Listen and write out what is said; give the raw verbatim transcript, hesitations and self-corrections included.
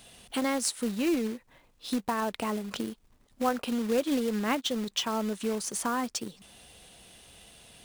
And as for you," he bowed gallantly, "one can readily imagine the charm of your society."